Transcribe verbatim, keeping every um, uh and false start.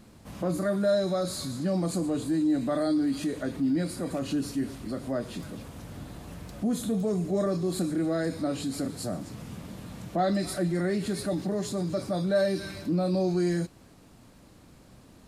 Поздравляю вас с Днем освобождения Барановичей от немецко-фашистских захватчиков. Пусть любовь к городу согревает наши сердца. Память о героическом прошлом вдохновляет на новые